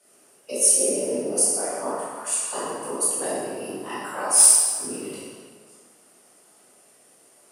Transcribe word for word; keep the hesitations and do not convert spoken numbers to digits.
It's really witnessed by controversial and opposed by many across community.